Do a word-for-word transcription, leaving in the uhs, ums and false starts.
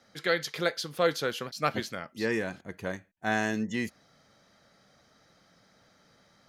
He's going to collect some photos from Snappy Snaps. Yeah, yeah, okay. And you...